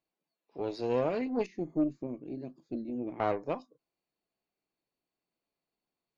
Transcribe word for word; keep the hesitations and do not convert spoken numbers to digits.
Ur ẓriɣ ara iwacu ḥulfaɣ ilaq fell-i ad ɛerḍeɣ.